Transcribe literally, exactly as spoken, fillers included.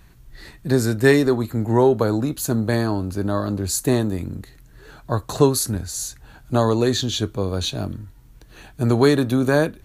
It is a day that we can grow by leaps and bounds in our understanding, our closeness, and our relationship of Hashem. And the way to do that